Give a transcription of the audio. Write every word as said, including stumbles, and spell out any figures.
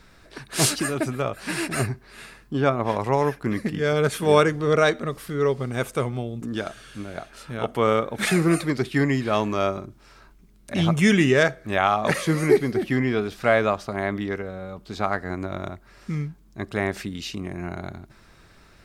Had je dat gedaan? Ja, nog wel raar op kunnen kijken. Ja, dat is waar. Ja. Ik bereid me ook vuur op een heftige mond. Ja, nou ja. ja. Op, uh, op zevenentwintig juni dan... Uh, in had, juli, hè? Ja, op zevenentwintig juni, dat is vrijdag, dan hebben we hier uh, op de zaak een, uh, hmm. een klein feestje. En, uh,